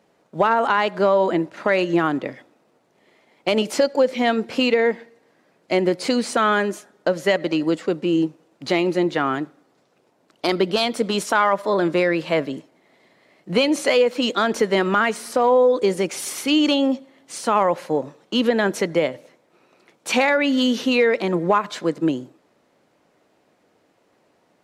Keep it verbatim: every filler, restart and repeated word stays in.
while I go and pray yonder. And he took with him Peter and the two sons of Zebedee, which would be James and John, and began to be sorrowful and very heavy. Then saith he unto them, my soul is exceeding sorrowful, even unto death. Tarry ye here and watch with me.